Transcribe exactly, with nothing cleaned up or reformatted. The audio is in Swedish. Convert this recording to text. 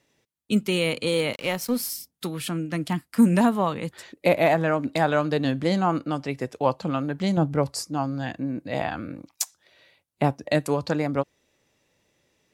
inte är, är, är så stor som den kanske kunde ha varit. Eller om, eller om det nu blir någon, något riktigt åtal, om det blir något brotts, någon, eh, ett, ett åtal i en brott.